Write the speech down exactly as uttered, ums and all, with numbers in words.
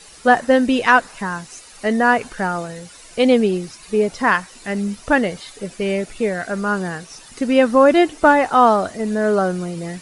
Let them be outcasts and night prowlers, enemies to be attacked and punished if they appear among us, to be avoided by all in their loneliness.